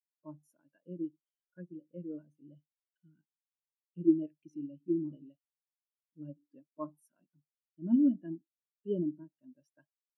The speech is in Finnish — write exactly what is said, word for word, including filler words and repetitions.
patsaita eri, kaikille erilaisille ää, erimerkkisille jumalille laitettuja patsaita. Ja mä luen tämän pienen pätkän tästä